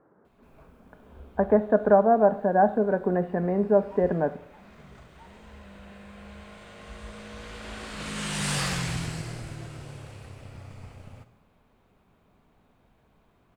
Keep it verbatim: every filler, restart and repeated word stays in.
Aquesta prova versarà sobre coneixements dels termes.